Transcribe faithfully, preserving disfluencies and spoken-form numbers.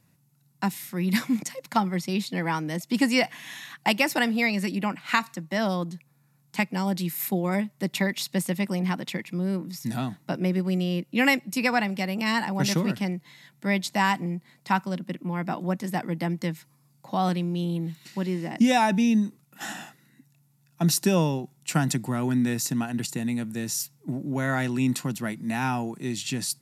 a freedom type conversation around this, because you, I guess what I'm hearing is that you don't have to build technology for the church specifically and how the church moves. No. But maybe we need, you know what I, do you get what I'm getting at? I wonder sure. if we can bridge that and talk a little bit more about what does that redemptive quality mean? What is that? Yeah, I mean, I'm still trying to grow in this and my understanding of this. Where I lean towards right now is just